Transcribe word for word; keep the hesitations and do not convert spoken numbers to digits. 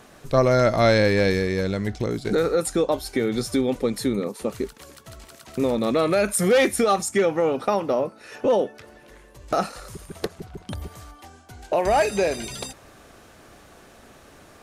Dollar. Oh yeah, yeah, yeah, yeah. Let me close it. Let's go upscale. Just do one point two now. Fuck it. No, no, no. That's way too upscale, bro. Calm down. Whoa. Uh, all right then.